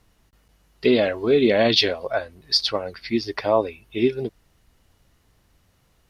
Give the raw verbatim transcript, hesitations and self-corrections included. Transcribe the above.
They are very agile and strong physically, even